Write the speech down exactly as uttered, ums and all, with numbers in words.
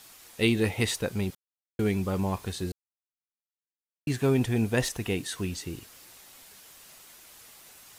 Ada hissed at me, doing by Marcus's. He's going to investigate, sweetie.